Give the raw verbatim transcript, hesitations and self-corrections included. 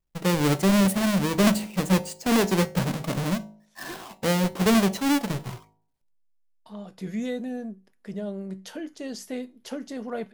근데 예전에 산 물건 중에서 추천해주겠다는 거는? 어, 그런 게 처음 들어봐. 아, 듀비에는 그냥 철제 스테 철제 후라이팬